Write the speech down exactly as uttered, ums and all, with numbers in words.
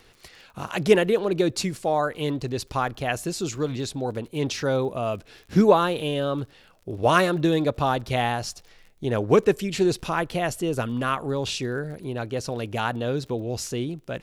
Uh, again, I didn't want to go too far into this podcast. This was really just more of an intro of who I am, why I'm doing a podcast. You know, what the future of this podcast is, I'm not real sure. You know, I guess only God knows, but we'll see. But